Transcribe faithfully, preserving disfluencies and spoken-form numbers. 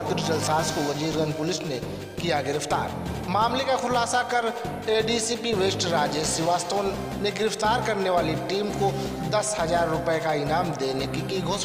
जलसाज को वजीरगंज पुलिस ने किया गिरफ्तार। मामले का खुलासा कर एडीसीपी वेस्ट राजेश श्रीवास्तव ने गिरफ्तार करने वाली टीम को दस हजार रुपए का इनाम देने की की घोषणा